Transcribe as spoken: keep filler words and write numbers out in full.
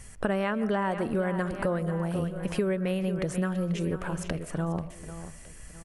But I am glad that you are not going away, if your remaining does not injure your prospects at all.